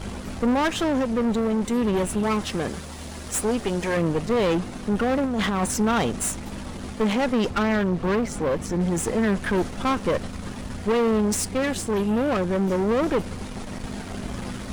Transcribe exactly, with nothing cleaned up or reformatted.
The marshal had been doing duty as watchman, sleeping during the day and guarding the house nights, the heavy iron bracelets in his inner coat pocket weighing scarcely more than the loaded